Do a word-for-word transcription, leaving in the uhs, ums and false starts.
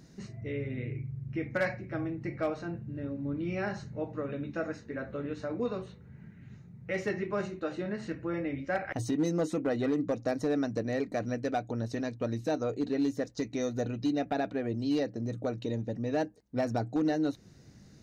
eh, que prácticamente causan neumonías o problemitas respiratorios agudos. Este tipo de situaciones se pueden evitar. Asimismo, subrayó la importancia de mantener el carnet de vacunación actualizado y realizar chequeos de rutina para prevenir y atender cualquier enfermedad. Las vacunas nos